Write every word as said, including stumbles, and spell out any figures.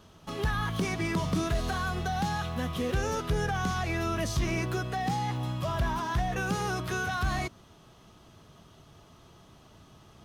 な日々をくれたんだ。泣けるくらい嬉しくて笑えるくらい